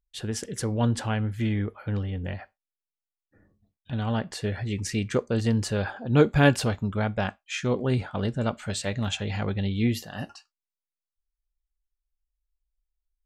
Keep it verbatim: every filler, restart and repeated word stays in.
So this it's a one-time view only in there. And I like to, as you can see, drop those into a notepad so I can grab that shortly. I'll leave that up for a second. I'll show you how we're going to use that.